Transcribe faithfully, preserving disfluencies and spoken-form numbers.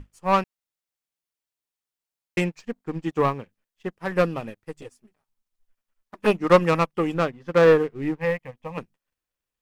서한 출입 금지 조항을 십팔 년 만에 폐지했습니다. 한편 유럽연합도 이날 이스라엘 의회의 결정은